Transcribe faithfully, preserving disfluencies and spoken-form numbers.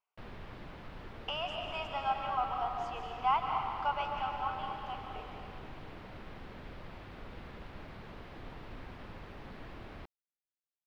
És des de la meva valencianitat que veig el món i l'interpreto.